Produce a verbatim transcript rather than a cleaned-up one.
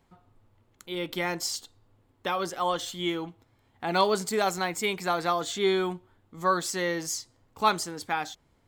against, that was L S U. I know it wasn't two thousand nineteen because that was L S U versus Clemson this past year.